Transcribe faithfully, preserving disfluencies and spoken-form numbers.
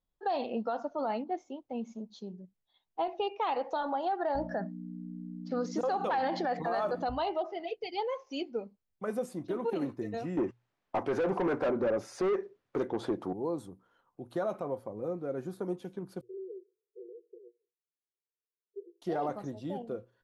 Bem, igual você falou, ainda assim tem sentido. É porque, cara, tua mãe é branca. Tipo, se Não, seu pai não então, tivesse casado com a claro. tua mãe, você nem teria nascido. Mas assim, pelo Tipo que eu isso, entendeu? entendi, apesar do comentário dela ser preconceituoso, o que ela estava falando era justamente aquilo que você falou, que ela Sim, com certeza. acredita